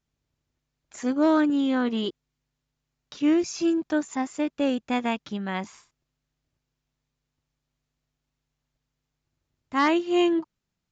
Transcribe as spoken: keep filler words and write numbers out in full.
都合により、休診とさせていただきます。大変